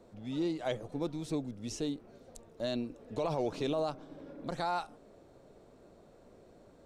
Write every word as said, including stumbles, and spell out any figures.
gudbiyay ay xukuumaddu u soo gudbisay een golaha wakiilada marka